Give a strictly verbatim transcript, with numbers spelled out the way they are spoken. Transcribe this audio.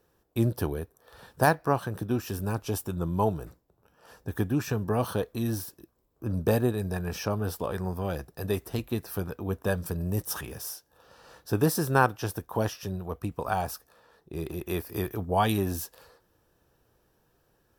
into it, that bracha and kedusha is not just in the moment. The kedusha and bracha is embedded in the neshamas la'olam va'ed, and they take it for the, with them for nitzchias. So this is not just a question where people ask, if, if, if why is